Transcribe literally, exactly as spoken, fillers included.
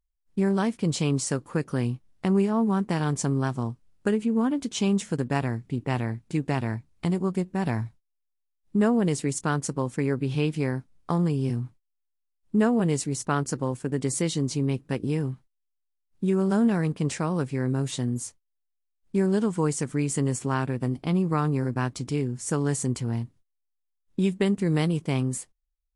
Your life can change so quickly, and we all want that on some level, but if you want it to change for the better, be better, do better, and it will get better. No one is responsible for your behavior, only you. No one is responsible for the decisions you make but you. You alone are in control of your emotions. Your little voice of reason is louder than any wrong you're about to do, so listen to it. You've been through many things.